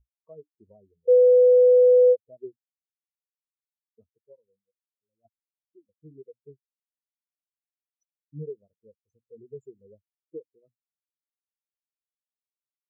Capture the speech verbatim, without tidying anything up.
kaikki vaiemmat kävi vasta korven ja siitä killitettiin merivartiosta, se oli vesillä ja tuottivat